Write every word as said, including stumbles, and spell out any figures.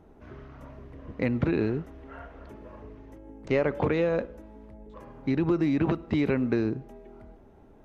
என்று ஏறக்குறைய இருபது இருபத்தி இரண்டு